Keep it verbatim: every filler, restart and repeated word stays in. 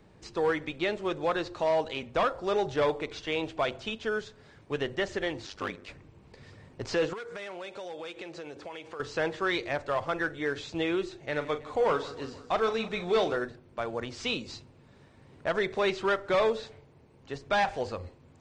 Story begins with what is called a dark little joke exchanged by teachers with a dissident streak. It says, Rip Van Winkle awakens in the twenty-first century after a hundred-year snooze, and of course is utterly bewildered by what he sees. Every place Rip goes just baffles him.